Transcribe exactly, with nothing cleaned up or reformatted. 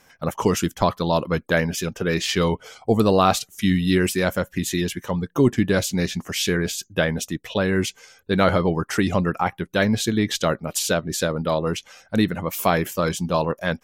And of course, we've talked a lot about Dynasty on today's show. Over the last few years, the F F P C has become the go-to destination for serious Dynasty players. They now have over three hundred active Dynasty leagues starting at seventy-seven dollars and even have a five thousand dollars ent